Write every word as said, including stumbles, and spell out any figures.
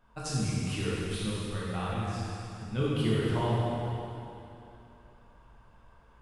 That's a new cure for smoke-free bags. No cure at all.